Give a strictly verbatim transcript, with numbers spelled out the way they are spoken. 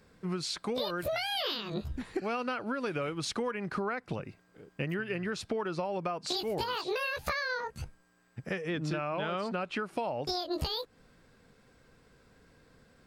It was scored. Well, not really though. It was scored incorrectly, and your and your sport is all about scores. Is that my fault? It's no, a, no, it's not your fault. Didn't think.